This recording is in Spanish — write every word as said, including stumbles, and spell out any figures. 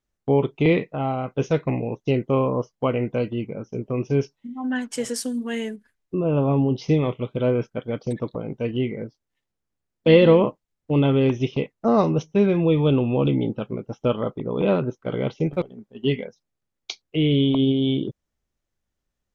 porque ah, pesa como ciento cuarenta gigas, entonces No manches, es un buen. me daba muchísima flojera descargar ciento cuarenta gigas. Ujú. Pero una vez dije, oh, estoy de muy buen humor y mi internet está rápido, voy a descargar ciento cuarenta gigas. Y